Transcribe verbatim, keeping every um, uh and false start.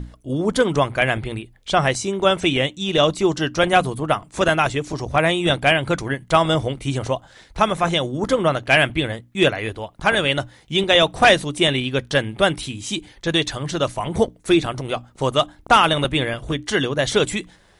无症状感染病例。上海新冠肺炎医疗救治专家组组长、复旦大学附属华山医院感染科主任张文宏提醒说，他们发现无症状的感染病人越来越多。他认为呢，应该要快速建立一个诊断体系，这对城市的防控非常重要，否则大量的病人会滞留在社区。